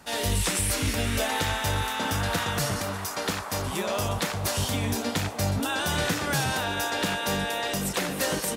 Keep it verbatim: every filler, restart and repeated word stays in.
Your human rights.